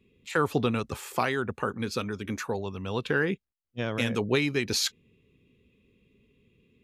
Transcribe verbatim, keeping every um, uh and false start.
careful to note the fire department is under the control of the military. Yeah, right. And the way they describe